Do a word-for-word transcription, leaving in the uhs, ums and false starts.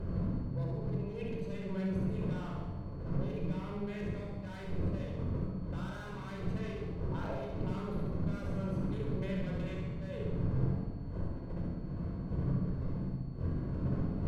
बहुत नीक छै महिषी गाम। एहि गाम में सब जाइत छै, तारा माय छै आ एहिठाम सुक्का संस्कृत में बजैत छै।